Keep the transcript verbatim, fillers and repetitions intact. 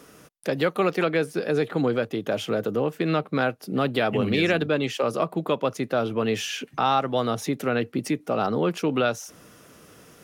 Tehát gyakorlatilag ez, ez egy komoly vetétása lehet a Dolphinnak, mert nagyjából méretben is, az akkukapacitásban is, árban a Citroen egy picit talán olcsóbb lesz,